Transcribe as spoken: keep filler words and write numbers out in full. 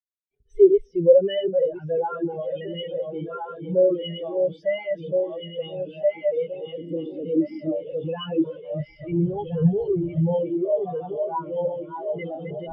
Sì, sicuramente avevamo elementi molto sesso, molto sesso, questo programma è venuto molto, molto, molto, molto,